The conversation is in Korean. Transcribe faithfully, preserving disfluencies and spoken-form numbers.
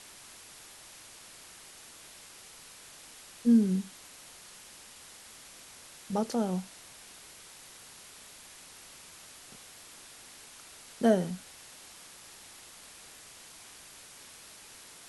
음, 맞아요. 네.